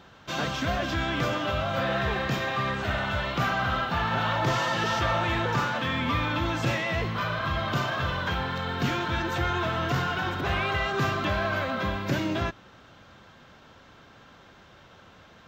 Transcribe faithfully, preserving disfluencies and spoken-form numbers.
I treasure your love. I wanna show you how to use it. You've been through a lot of pain in the dirt, and I